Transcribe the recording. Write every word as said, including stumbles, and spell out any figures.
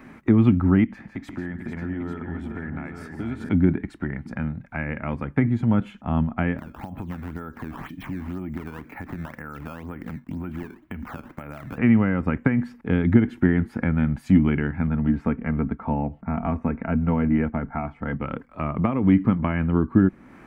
It was a great experience. The interviewer was very nice. It was just a good experience. And I, I was like, thank you so much. Um, I complimented her because she, she was really good at like catching my errors. I was like legit impressed by that. But anyway, I was like, thanks. Uh, good experience. And then see you later. And then we just like ended the call. Uh, I was like, I had no idea if I passed right. But uh, about a week went by and the recruiter